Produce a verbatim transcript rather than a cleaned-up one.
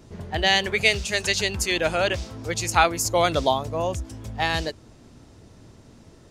And then we can transition to the hood, which is how we score on the long goals. And